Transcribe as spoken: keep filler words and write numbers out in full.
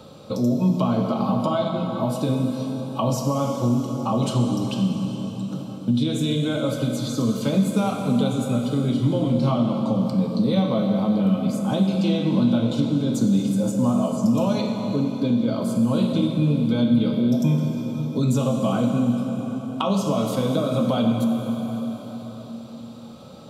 Oben bei Bearbeiten auf den Auswahlpunkt Autorouten. Und hier sehen wir, öffnet sich so ein Fenster und das ist natürlich momentan noch komplett leer, weil wir haben ja noch nichts eingegeben, und dann klicken wir zunächst erstmal auf Neu, und wenn wir auf Neu klicken, werden hier oben unsere beiden Auswahlfelder, unsere beiden